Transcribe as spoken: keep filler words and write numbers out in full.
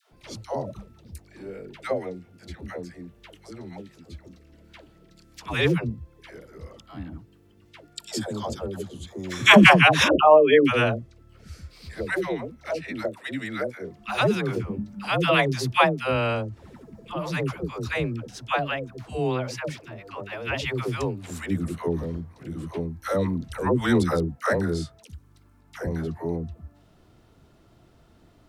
Stark. Yeah, that one, the chimpanzee. Was it a monkey? The chimpanzee? Oh, they're different. Yeah, they are. Oh, yeah. He said he can't tell the difference between. I was here for that. Yeah, great film, man. Actually, like, really, really liked it. I heard it's a good film. I heard that, like, despite the, I don't say critical acclaim, but despite, like, the poor like, reception that it got there, it was actually a good film. Really good film, man. Really good film. Um, Robbie Williams has bangers. Bangers, bro.